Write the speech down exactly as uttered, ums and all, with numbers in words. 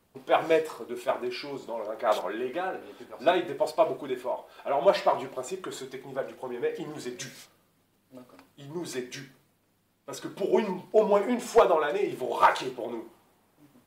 permettre de faire des choses dans un cadre légal, là, ils ne dépensent pas beaucoup d'efforts. Alors moi, je pars du principe que ce Teknival du premier mai, il nous est dû. Il nous est dû. Parce que pour une, au moins une fois dans l'année, ils vont raquer pour nous.